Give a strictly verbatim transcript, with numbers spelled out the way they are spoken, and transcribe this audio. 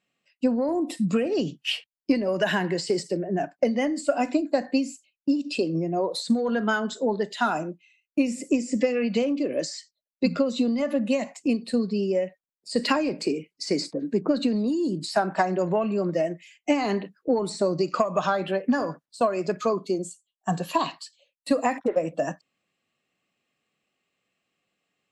you won't break, you know, the hunger system enough. And then, so I think that this eating, you know, small amounts all the time is, is very dangerous, because you never get into the uh, satiety system, because you need some kind of volume then, and also the carbohydrate, no, sorry, the proteins and the fat to activate that.